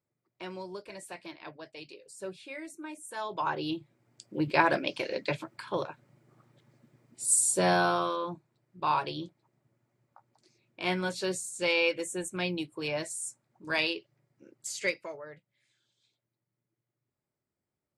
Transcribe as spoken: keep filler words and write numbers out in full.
and we'll look in a second at what they do. So here's my cell body. We got to make it a different color. Cell body. And let's just say this is my nucleus, right? Straightforward.